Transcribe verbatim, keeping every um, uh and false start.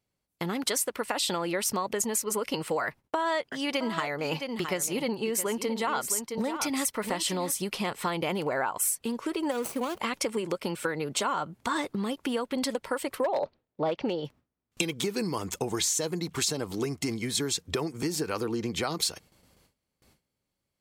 And I'm just the professional your small business was looking for. But you didn't hire me didn't because hire me. you didn't use because LinkedIn Jobs. Use LinkedIn, LinkedIn jobs. has professionals LinkedIn. you can't find anywhere else, including those who aren't actively looking for a new job, but might be open to the perfect role, like me. In a given month, over seventy percent of LinkedIn users don't visit other leading job sites.